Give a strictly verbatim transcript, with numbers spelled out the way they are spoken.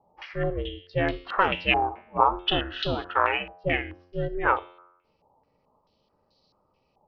司礼监太监王振硕宅建司庙。